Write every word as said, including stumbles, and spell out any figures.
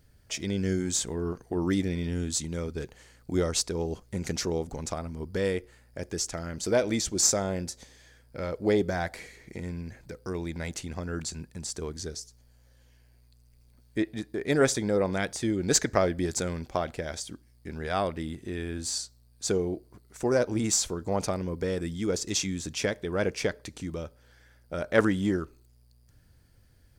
any news or, or read any news, you know that we are still in control of Guantanamo Bay at this time. So that lease was signed uh, way back in the early nineteen hundreds and, and still exists. It, it, interesting note on that too, and this could probably be its own podcast in reality, is so for that lease for Guantanamo Bay, the U S issues a check. They write a check to Cuba uh, every year.